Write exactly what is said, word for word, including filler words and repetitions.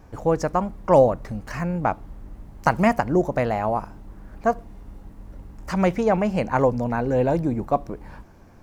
ควรจะต้องโกรธถึงขั้นแบบตัดแม่ตัดลูกกันไปแล้วอะแล้วทำไมพี่ยังไม่เห็นอารมณ์ตรงนั้นเลยแล้วอยู่ๆก็